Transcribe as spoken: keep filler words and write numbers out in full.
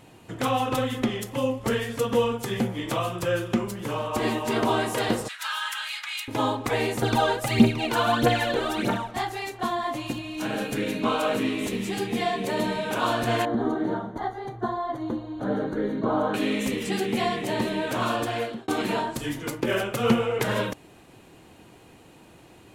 To God all you people, praise the Lord, singing hallelujah. Lift your voices. To God all you people, praise the Lord, singing hallelujah. Everybody, everybody, sing together, hallelujah. Everybody, everybody, sing together, hallelujah. Sing together.